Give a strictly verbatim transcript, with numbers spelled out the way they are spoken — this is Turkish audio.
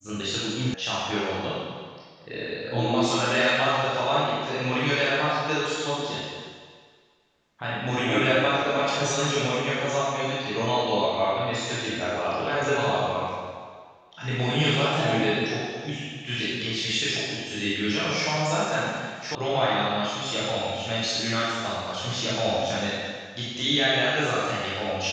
da işte bu Inter şampiyon oldu. Eee, ondan sonra Real Madrid'e falan gitti. E, Mourinho Real Madrid'de de tutmadı ki. Hani Mourinho Real Madrid'de maç kazanınca Mourinho kazanmıyordu ki. Ronaldo vardı, Mesut Özil'ler vardı, Benzema'lar vardı. Hani Mourinho zaten öyle çok üst düzey, geçmişte çok üst düzey bir hoca ama şu an zaten şu Roma ile anlaşmış yapamamış. Manchester United'la anlaşmış yapamamış. Hani gittiği yerlerde zaten yapamamış.